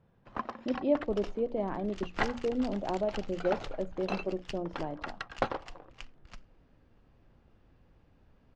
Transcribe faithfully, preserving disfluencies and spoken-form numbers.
Mit ihr produzierte er einige Spielfilme und arbeitete selbst als deren Produktionsleiter.